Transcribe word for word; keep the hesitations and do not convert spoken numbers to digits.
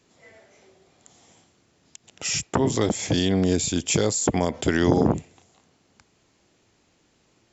что за фильм я сейчас смотрю